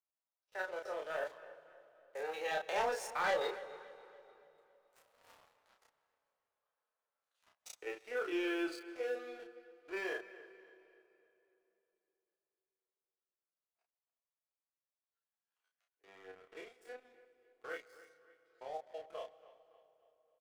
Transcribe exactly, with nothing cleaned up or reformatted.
Capital Tunnel Dark. And then we have Alice Island. And here is Ken Min. And Peyton Grace. All up.